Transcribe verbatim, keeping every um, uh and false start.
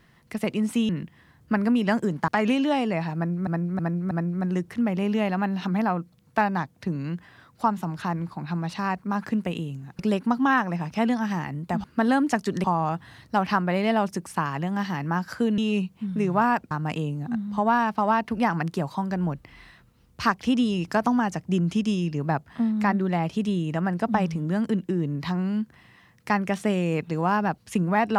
เกษตรอินทรีย์มันก็มีเรื่องอื่นตามไปเรื่อยๆเลยค่ะมันมันมันมันมันลึกขึ้นไปเรื่อยๆแล้วมันทำให้เราตระหนักถึงความสำคัญของธรรมชาติมากขึ้นไปเองเล็กมากๆเลยค่ะแค่เรื่องอาหารแต่มันเริ่มจากจุดเล็กพอเราทำไปเรื่อยๆเราศึกษาเรื่องอาหารมากขึ้นหรือว่าตามมาเองอ่ะเพราะว่าเพราะว่าทุกอย่างมันเกี่ยวข้องกันหมดผักที่ดีก็ต้องมาจากดินที่ดีหรือแบบการดูแลที่ดีแล้วมันก็ไปถึงเรื่องอื่นๆทั้งการเกษตรหรือว่าแบบสิ่งแวดล้อม